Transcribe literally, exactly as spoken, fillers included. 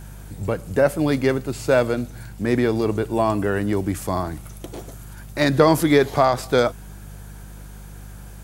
But definitely give it to seven, maybe a little bit longer, and you'll be fine. And don't forget pasta.